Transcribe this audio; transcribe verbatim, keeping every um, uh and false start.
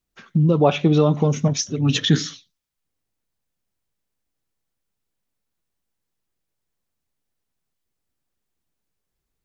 Bunu da başka bir zaman konuşmak isterim açıkçası.